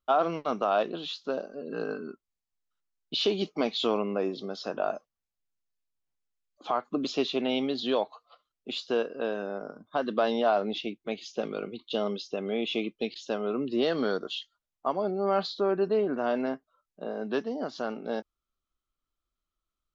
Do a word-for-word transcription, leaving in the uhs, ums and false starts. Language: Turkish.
Yarına dair işte e, işe gitmek zorundayız mesela. Farklı bir seçeneğimiz yok. İşte e, hadi ben yarın işe gitmek istemiyorum. Hiç canım istemiyor. İşe gitmek istemiyorum diyemiyoruz. Ama üniversite öyle değildi. Hani e, dedin ya sen, e,